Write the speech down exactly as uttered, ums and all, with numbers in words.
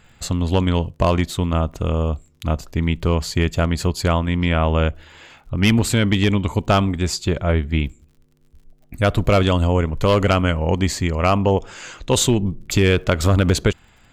som zlomil palicu nad, nad týmito sieťami sociálnymi, ale my musíme byť jednoducho tam, kde ste aj vy. Ja tu pravidelne hovorím o Telegrame, o Odyssey, o Rumble. To sú tie tzv. bezpečné